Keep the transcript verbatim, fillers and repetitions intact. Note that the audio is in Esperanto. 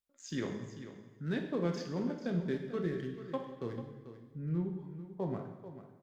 Tio. Ne povas longe tempe toleri fortojn, nur homaj.